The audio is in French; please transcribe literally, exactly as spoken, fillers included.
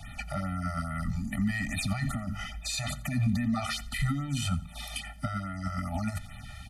Euh, mais c'est vrai que certaines démarches pieuses euh, relèvent